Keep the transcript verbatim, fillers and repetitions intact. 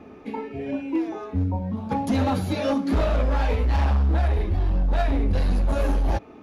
Damn, I feel good right now. Hey, hey,